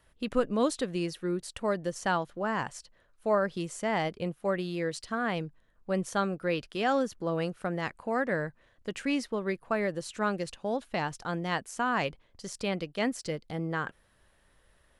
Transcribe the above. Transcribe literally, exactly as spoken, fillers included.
He put most of these routes toward the southwest, for, he said, in forty years' time, when some great gale is blowing from that quarter, the trees will require the strongest holdfast on that side to stand against it and not